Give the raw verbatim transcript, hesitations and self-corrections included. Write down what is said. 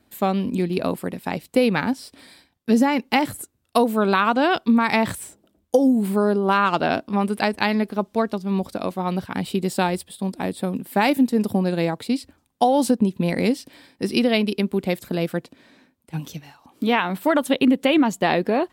van jullie over de vijf thema's. We zijn echt overladen, maar echt overladen. Want het uiteindelijke rapport dat we mochten overhandigen aan She Decides bestond uit zo'n vijfentwintighonderd reacties, als het niet meer is. Dus iedereen die input heeft geleverd, dank je wel. Ja, voordat we in de thema's duiken,